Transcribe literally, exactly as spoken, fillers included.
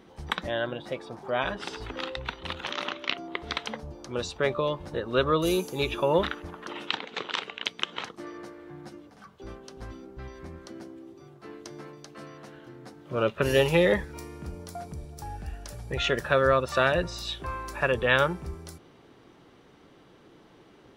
And I'm gonna take some frass. I'm gonna sprinkle it liberally in each hole. I'm gonna put it in here. Make sure to cover all the sides, pat it down.